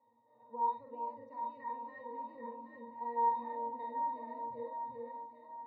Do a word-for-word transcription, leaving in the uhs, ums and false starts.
وحرية التعبير عن ما يريدون. هذا الموضوع